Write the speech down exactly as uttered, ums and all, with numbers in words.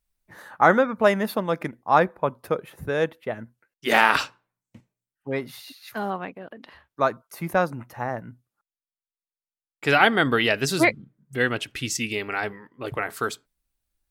I remember playing this on like an iPod Touch third gen. Yeah. Which. Oh my god. Like two thousand ten. Because I remember, yeah, this was Where... very much a P C game when I like when I first